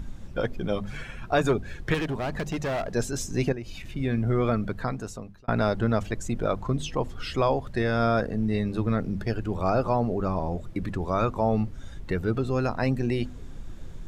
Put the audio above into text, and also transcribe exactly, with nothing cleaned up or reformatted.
Ja, genau. Also Periduralkatheter, das ist sicherlich vielen Hörern bekannt. Das ist so ein kleiner, dünner, flexibler Kunststoffschlauch, der in den sogenannten Periduralraum oder auch Epiduralraum der Wirbelsäule eingelegt